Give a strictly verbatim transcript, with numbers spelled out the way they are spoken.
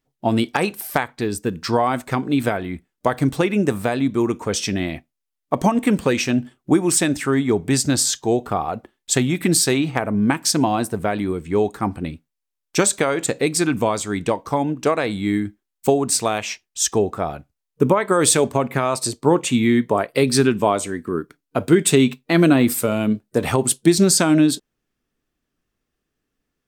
on the eight factors that drive company value by completing the Value Builder questionnaire. Upon completion, we will send through your business scorecard so you can see how to maximize the value of your company. Just go to exitadvisory.com.au forward slash scorecard. The Buy, Grow, Sell podcast is brought to you by Exit Advisory Group, a boutique M and A firm that helps business owners